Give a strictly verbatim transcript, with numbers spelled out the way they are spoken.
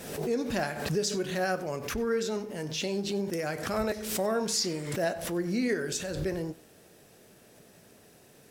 impact this would have on tourism and changing the iconic farm scene that for years has been in